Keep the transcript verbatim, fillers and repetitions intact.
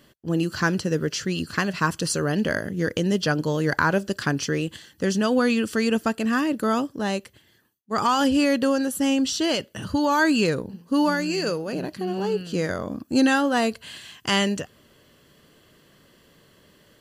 when you come to the retreat, you kind of have to surrender. You're in the jungle. You're out of the country. There's nowhere you, for you to fucking hide, girl. Like, we're all here doing the same shit. Who are you? Who are you? Wait, I kind of mm. like you. You know, like, and